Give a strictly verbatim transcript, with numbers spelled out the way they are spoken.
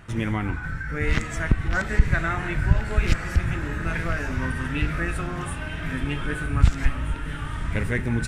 Mi hermano. Pues antes ganaba muy poco y aquí estoy generando arriba de los dos mil pesos, tres mil pesos más o menos. Perfecto, muchas